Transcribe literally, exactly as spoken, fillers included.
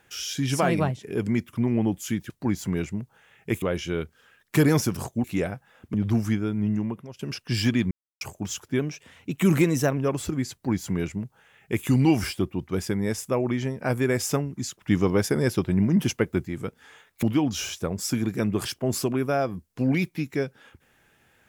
Se vai, admito que num ou noutro sítio, por isso mesmo, é que haja carência de recursos que há, não tenho dúvida nenhuma que nós temos que gerir os recursos que temos e que organizar melhor o serviço. Por isso mesmo é que o novo estatuto do S N S dá origem à direção executiva do S N S. Eu tenho muita expectativa que o modelo de gestão, segregando a responsabilidade política